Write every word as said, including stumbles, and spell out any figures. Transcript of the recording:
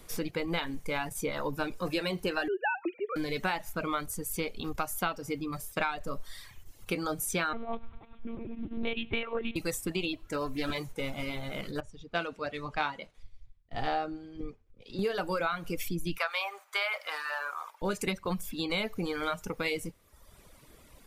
dipendente, eh, si è ov- ovviamente valutato nelle performance, se in passato si è dimostrato che non siamo meritevoli di questo diritto, ovviamente eh, la società lo può revocare. Um, io lavoro anche fisicamente eh, oltre il confine, quindi in un altro paese